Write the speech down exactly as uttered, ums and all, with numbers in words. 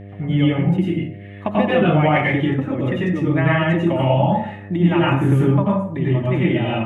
nhiều chị chị không biết là ngoài cái kiến thức ở trên trường ra chị có đi làm từ sớm không để có thể